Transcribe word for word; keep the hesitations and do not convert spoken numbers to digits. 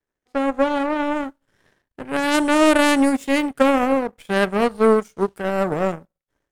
Rano raniusieńko przewozu szukała.